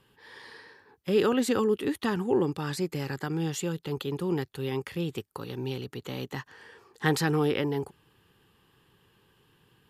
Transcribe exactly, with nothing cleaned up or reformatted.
Ei olisi ollut yhtään hullumpaa siteerata myös joidenkin tunnettujen kriitikkojen mielipiteitä. Hän sanoi ennen kuin